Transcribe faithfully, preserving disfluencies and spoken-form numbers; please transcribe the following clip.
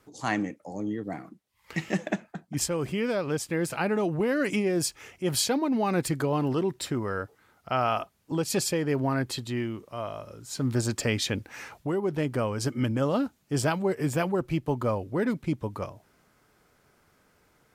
climate all year round. So hear that, listeners. I don't know, where is, if someone wanted to go on a little tour, uh, let's just say they wanted to do uh, some visitation, where would they go? Is it Manila? Is that where, is that where people go? Where do people go?